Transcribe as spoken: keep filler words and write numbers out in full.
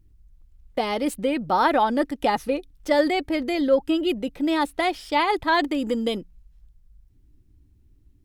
Paris दे बा रौनक cafe चलदे फिरदे लोकें गी दिक्खने आस्तै शैल थाह्‌र देई दिंदे न।